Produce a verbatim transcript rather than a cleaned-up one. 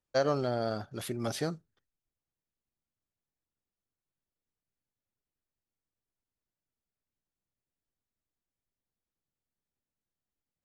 Claro, la, la filmación.